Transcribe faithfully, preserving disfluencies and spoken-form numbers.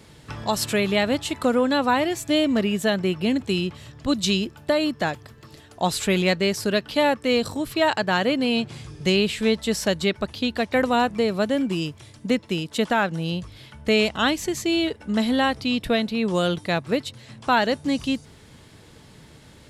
Australia ਵਿੱਚ corona virus ਦੇ ਮਰੀਜ਼ਾਂ ਦੀ ਗਿਣਤੀ ਪੁੱਜੀ ਤੇਈ ਤੱਕ। ਆਸਟ੍ਰੇਲੀਆ ਦੇ ਸੁਰੱਖਿਆ ਅਤੇ ਖੁਫੀਆ ਅਦਾਰੇ ਨੇ ਦੇਸ਼ ਵਿੱਚ ਸੱਜੇ ਪੱਖੀ ਕੱਟੜਵਾਦ ਦੇ ਵਧਣ ਦੀ ਦਿੱਤੀ ਚੇਤਾਵਨੀ ਤੇ ਆਈ ਸੀ ਸੀ ਮਹਿਲਾ ਟੀ ਟਵੈਂਟੀ ਵਰਲਡ ਕੱਪ ਵਿੱਚ ਭਾਰਤ ਨੇ ਕੀਤੀ